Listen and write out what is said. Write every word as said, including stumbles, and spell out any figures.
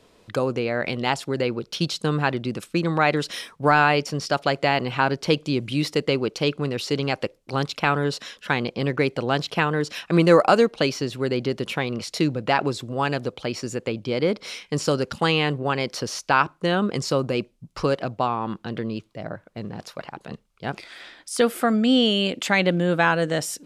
go there. And that's where they would teach them how to do the Freedom Riders rides and stuff like that, and how to take the abuse that they would take when they're sitting at the lunch counters, trying to integrate the lunch counters. I mean, there were other places where they did the trainings too, but that was one of the places that they did it. And so the Klan wanted to stop them. And so they put a bomb underneath there. And that's what happened. Yep. So for me, trying to move out of this